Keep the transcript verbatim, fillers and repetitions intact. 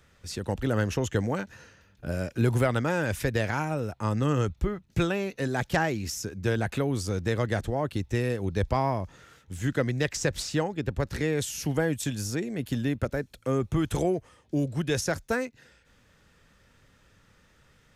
s'il a compris la même chose que moi, euh, le gouvernement fédéral en a un peu plein la caisse de la clause dérogatoire qui était au départ vue comme une exception, qui n'était pas très souvent utilisée, mais qui l'est peut-être un peu trop au goût de certains.